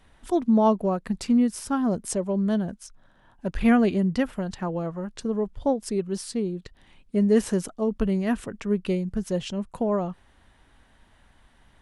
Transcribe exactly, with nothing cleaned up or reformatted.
Muffled Magua continued silent several minutes, apparently indifferent, however, to the repulse he had received in this his opening effort to regain possession of Cora.